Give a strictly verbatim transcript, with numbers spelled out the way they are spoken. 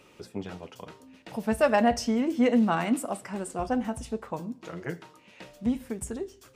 Das finde ich einfach toll. Professor Werner Thiel hier in Mainz aus Kaiserslautern, herzlich willkommen. Danke. Wie fühlst du dich?